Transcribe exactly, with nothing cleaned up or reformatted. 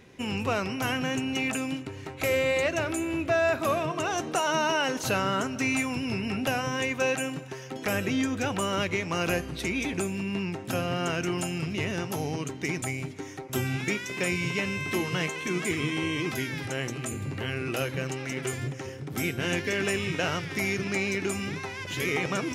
വന്നണഞ്ഞിടും ഹേരംബഹോമത്താൽ ശാന്തിയുണ്ടായി വരും കലിയുഗമാകെ മറച്ചിടും കാരുണ്യമൂർത്തി നീ തുമ്പിക്കയ്യൻ തുണയ്ക്കുകിൽ വിഘ്നങ്ങൾ അകന്നിടും വിനകളെല്ലാം തീർന്നിടും ക്ഷേമം